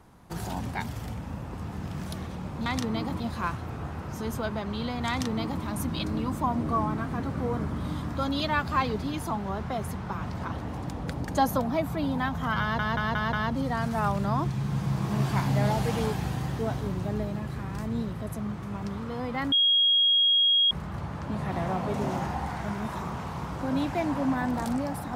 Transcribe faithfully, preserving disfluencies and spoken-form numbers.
พร้อมกันนะอยู่ในกระถางค่ะสวยๆแบบนี้เลยนะอยู่ในกระถางสิบเอ็ดนิ้วฟอร์มกอนะคะทุกคนตัวนี้ราคาอยู่ที่สองร้อยแปดสิบบาทค่ะจะส่งให้ฟรีนะคะที่ร้านเราเนาะนี่ค่ะเดี๋ยวเราไปดูตัวอื่นกันเลยนะคะนี่ก็จะมีประมาณนี้เลยด้านนี่ค่ะเดี๋ยวเราไปดูตัวนี้ค่ะตัวนี้เป็นกุมารดำเรียก